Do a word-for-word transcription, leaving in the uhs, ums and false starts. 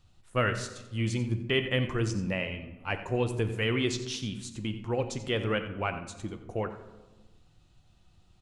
First, using the dead emperor's name, I caused the various chiefs to be brought together at once to the court.